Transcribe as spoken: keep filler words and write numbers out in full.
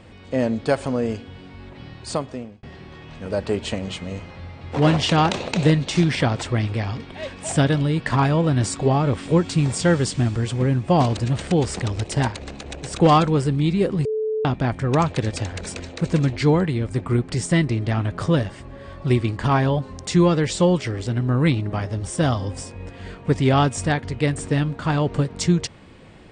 And definitely something, you know, that day changed me. One shot, then two shots rang out. Suddenly, Kyle and a squad of fourteen service members were involved in a full-scale attack. The squad was immediately up after rocket attacks, with the majority of the group descending down a cliff, leaving Kyle, two other soldiers, and a Marine by themselves. With the odds stacked against them, Kyle put two